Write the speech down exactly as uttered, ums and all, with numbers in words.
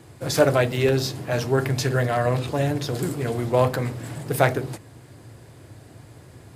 a set of ideas as we're considering our own plan. So we, you know, we welcome the fact that